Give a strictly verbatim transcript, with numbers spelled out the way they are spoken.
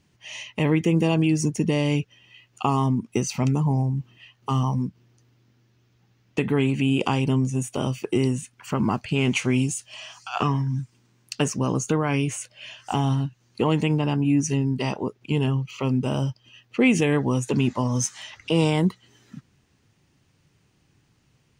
Everything that I'm using today um, is from the home. Um, the gravy items and stuff is from my pantries, um, as well as the rice. Uh, the only thing that I'm using that, you know, from the freezer was the meatballs. And